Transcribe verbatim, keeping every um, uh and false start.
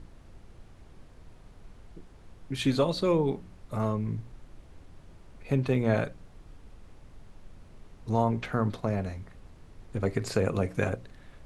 She's also um, hinting at long-term planning, if I could say it like that.